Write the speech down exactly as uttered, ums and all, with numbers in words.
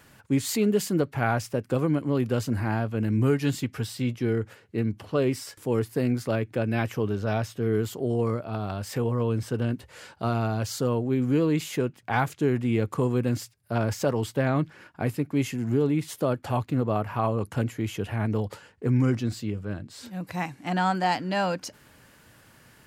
We've seen this in the past, that government really doesn't have an emergency procedure in place for things like uh, natural disasters or uh, Sewol incident. Uh, so we really should, after the uh, COVID inc- uh, settles down, I think we should really start talking about how a country should handle emergency events. Okay. And on that note,